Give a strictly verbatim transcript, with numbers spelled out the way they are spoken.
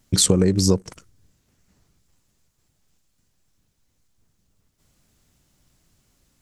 ولا ايه بالظبط؟